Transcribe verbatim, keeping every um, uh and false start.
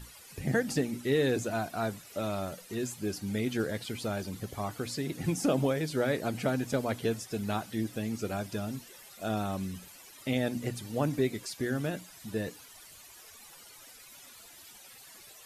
parenting is I, I've uh, is this major exercise in hypocrisy in some ways, right? I'm trying to tell my kids to not do things that I've done, um, and it's one big experiment that